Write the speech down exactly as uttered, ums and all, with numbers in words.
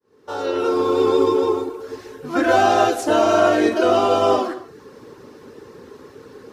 Wracaj do